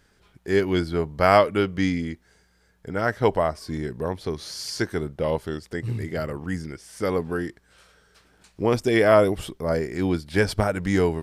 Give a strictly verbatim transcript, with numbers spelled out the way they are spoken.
It was about to be, and I hope I see it, but I'm so sick of the Dolphins thinking they got a reason to celebrate. Once they out, it was like it was just about to be over.